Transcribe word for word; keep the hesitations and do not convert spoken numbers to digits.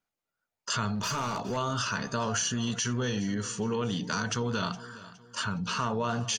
坦帕湾海盗是一支位于佛罗里达州的坦帕湾